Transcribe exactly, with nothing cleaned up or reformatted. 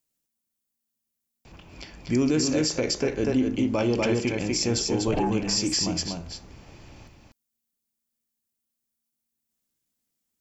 Builders expected a dip in buyer traffic and sales over the next six months.